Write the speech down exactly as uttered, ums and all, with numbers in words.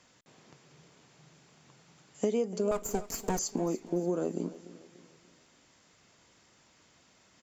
ред двадцать восьмой уровень.